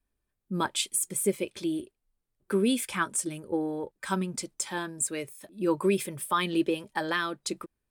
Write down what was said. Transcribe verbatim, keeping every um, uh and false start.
much specifically grief counselling or coming to terms with your grief and finally being allowed to